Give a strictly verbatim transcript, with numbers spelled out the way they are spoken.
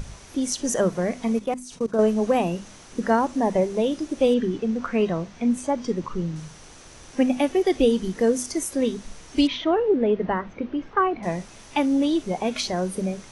Feast was over, and the guests were going away. The godmother laid the baby in the cradle and said to the queen, "Whenever the baby goes to sleep, be sure you lay the basket beside her, and leave the eggshells in it,